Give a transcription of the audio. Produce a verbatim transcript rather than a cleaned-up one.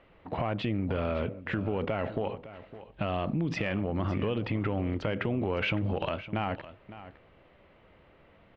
跨境的直播带货。呃，目前我们很多的听众在中国生活，那